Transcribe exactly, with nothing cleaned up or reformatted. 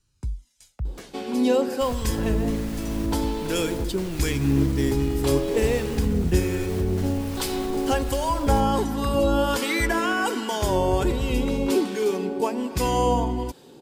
Nhớ không em, đợi chúng mình tìm phút êm đềm. Thành phố nào vừa đi đã mỏi đường quanh co.